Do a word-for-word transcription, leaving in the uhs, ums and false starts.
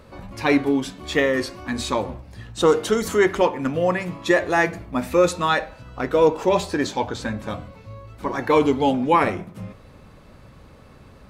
tables, chairs, and so on. So at two, three o'clock in the morning, jet lagged, my first night, I go across to this hawker center, but I go the wrong way.